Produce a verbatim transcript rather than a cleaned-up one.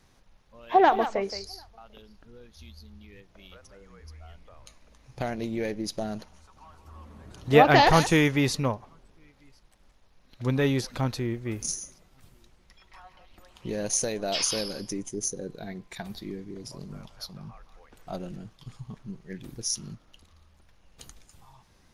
Hello, my face. Adam, whoever's using U A V, tell them it's banned. Apparently U A V's banned. Yeah, okay. And counter U A V is not. When they use counter U A V. Yeah, say that, say that Aditya said, and counter U A V is not. I don't know. I'm not really listening.